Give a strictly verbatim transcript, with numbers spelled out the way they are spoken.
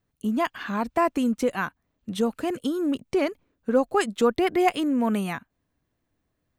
ᱤᱧᱟᱹᱜ ᱦᱟᱨᱛᱟ ᱛᱤᱧᱡᱟᱹᱜᱼᱟ ᱡᱚᱠᱷᱚᱱ ᱤᱧ ᱢᱤᱫᱴᱟᱝ ᱨᱚᱠᱚᱡ ᱡᱚᱴᱮᱫ ᱨᱮᱭᱟᱜ ᱤᱧ ᱢᱚᱱᱮᱭᱟ ᱾